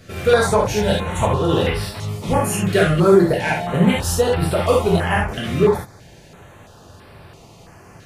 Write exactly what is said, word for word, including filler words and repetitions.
The first option at the top of the list. Once you've downloaded the app, the next step is to open the app and look